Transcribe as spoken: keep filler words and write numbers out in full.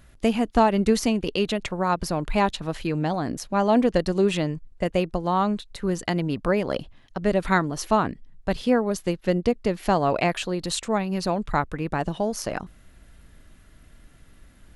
They had thought inducing the agent to rob his own patch of a few melons, while under the delusion that they belonged to his enemy Braley, a bit of harmless fun. But here was the vindictive fellow actually destroying his own property by the wholesale.